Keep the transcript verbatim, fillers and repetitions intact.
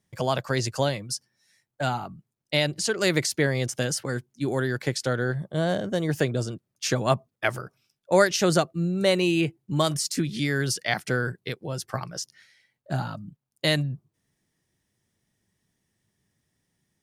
a lot of crazy claims. Um, and certainly I've experienced this where you order your Kickstarter, uh, then your thing doesn't show up ever. Or it shows up many months to years after it was promised. Um, and